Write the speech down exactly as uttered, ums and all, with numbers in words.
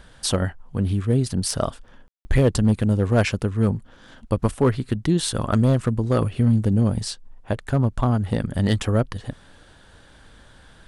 Sir, when he raised himself, prepared to make another rush at the room, but before he could do so, a man from below, hearing the noise, had come upon him and interrupted him.